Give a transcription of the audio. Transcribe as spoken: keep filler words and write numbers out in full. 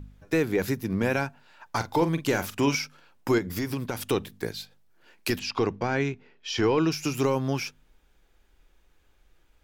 προστατεύει αυτή την μέρα ακόμη και αυτούς που εκδίδουν ταυτότητες και τους σκορπάει σε όλους τους δρόμους